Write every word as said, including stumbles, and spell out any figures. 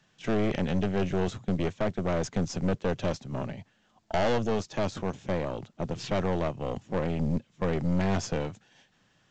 and individuals who can be affected by this can submit their testimony. All of those tests were failed at the federal level for a, for a massive